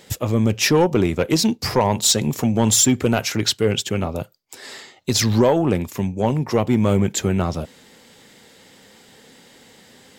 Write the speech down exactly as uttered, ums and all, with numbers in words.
of a mature believer isn't prancing from one supernatural experience to another. It's rolling from one grubby moment to another.